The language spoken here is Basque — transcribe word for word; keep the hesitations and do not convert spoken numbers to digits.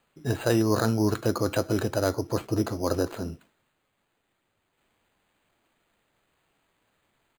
ez zaio hurrengo urteko txapelketarako posturik gordetzen.